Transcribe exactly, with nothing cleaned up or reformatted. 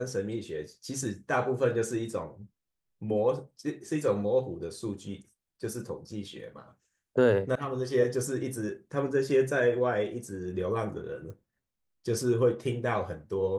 神秘学，其实大部分就是一种模，是一种模糊的数据，就是统计学嘛。对，那他们这些就是一直，他们这些在外一直流浪的人，就是会听到很多